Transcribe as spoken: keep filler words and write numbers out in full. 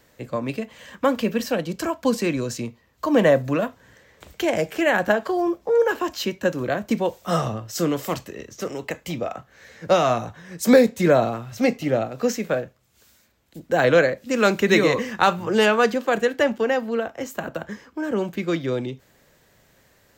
comiche, ma anche personaggi troppo seriosi, come Nebula, che è creata con una faccettatura, tipo, ah, sono forte, sono cattiva, ah, smettila, smettila, così fa. Dai, Lore, dillo anche te. Io... che a, nella maggior parte del tempo Nebula è stata una rompicoglioni.